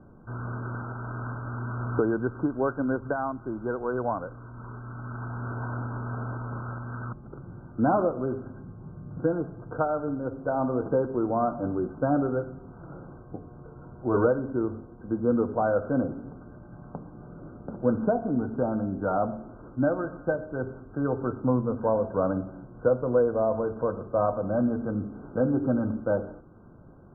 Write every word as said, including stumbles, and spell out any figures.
So you'll just keep working this down till you get it where you want it. Now that we've finished carving this down to the shape we want and we've sanded it, we're ready to, to begin to apply our finish. When checking the sanding job, never check this feel for smoothness while it's running. Shut the lathe off, wait for it to stop, and then you can then you can inspect